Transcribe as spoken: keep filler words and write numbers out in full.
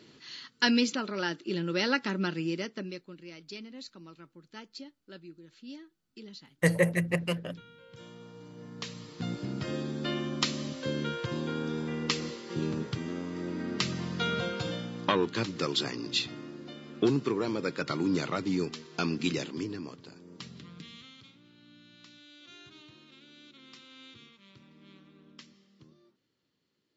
A més del relat i la novel·la, Carme Riera també ha conreat gèneres com el reportatge, la biografia i l'assaig. Al cap dels anys, un programa de Catalunya Ràdio amb Guillermina Mota.